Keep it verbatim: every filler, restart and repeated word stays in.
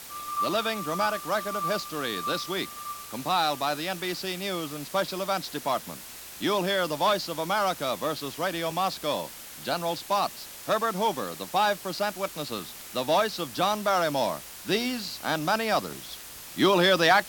The living dramatic record of history this week, compiled by the N B C News and Special Events Department. You'll hear the Voice of America versus Radio Moscow, General Spots, Herbert Hoover, the five percent Witnesses, the voice of John Barrymore, these and many others. You'll hear the act